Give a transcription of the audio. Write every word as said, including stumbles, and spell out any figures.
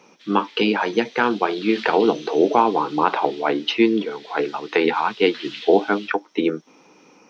麥記係一間位於九龍土瓜灣馬頭圍邨洋葵樓地下嘅鹽寶香粥店